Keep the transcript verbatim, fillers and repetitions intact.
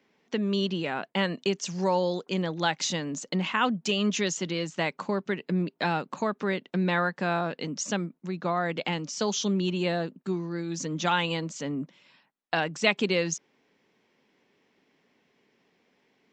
the media and its role in elections and how dangerous it is that corporate uh, corporate America in some regard and social media gurus and giants and uh, executives